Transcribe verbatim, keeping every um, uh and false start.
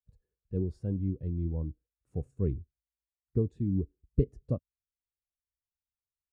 they will send you a new one for free. Go to bit dot